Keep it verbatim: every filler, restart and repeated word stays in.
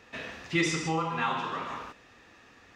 Peer support and algebra.